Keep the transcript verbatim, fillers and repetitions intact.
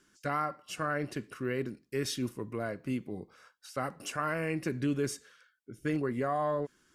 Stop trying to create an issue for Black people. Stop trying to do this thing where y'all